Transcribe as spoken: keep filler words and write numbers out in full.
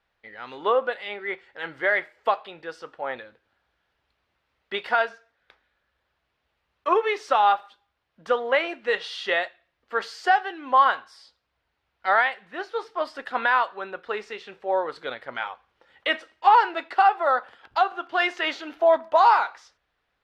I'm a little bit angry, and I'm very fucking disappointed. Because Ubisoft delayed this shit for seven months. Alright? This was supposed to come out when the PlayStation four was going to come out. It's on the cover of the PlayStation four box.